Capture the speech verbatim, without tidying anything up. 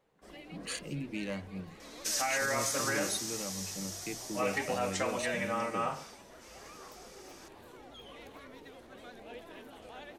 خیلی بی‌رحمی. Tire off the wrist. A lot of people have trouble getting it on and off.